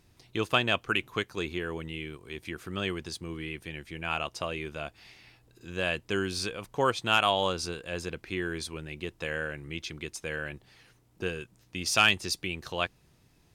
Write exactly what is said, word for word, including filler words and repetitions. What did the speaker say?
You'll find out pretty quickly here when you, if you're familiar with this movie, even if you're not, I'll tell you the, that there's, of course, not all as as it appears when they get there and Meacham gets there, and the the scientists being collected